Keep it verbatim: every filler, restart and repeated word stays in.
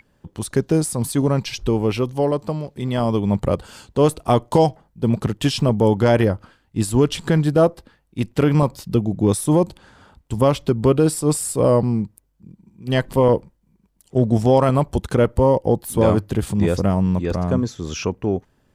Пускайте, съм сигурен, че ще уважат волята му и няма да го направят. Тоест, ако Демократична България излъчи кандидат и тръгнат да го гласуват, това ще бъде с ам, някаква оговорена подкрепа от Слави да, Трифонов реално направена. И аз така мисля, защото